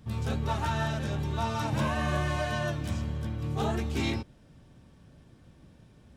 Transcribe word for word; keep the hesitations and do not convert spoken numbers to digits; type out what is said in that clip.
Took my hand in my hands for to keep